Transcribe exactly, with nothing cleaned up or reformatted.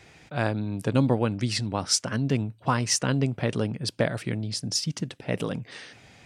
Um, the number one reason while standing, why standing pedaling is better for your knees than seated pedaling.